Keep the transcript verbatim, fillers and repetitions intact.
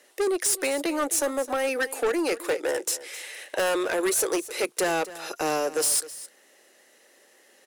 been expanding on some of my recording equipment. Um, I recently picked up uh, the